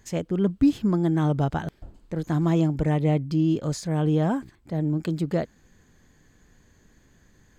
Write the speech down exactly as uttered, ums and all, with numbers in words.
saya itu lebih mengenal Bapak, terutama yang berada di Australia dan mungkin juga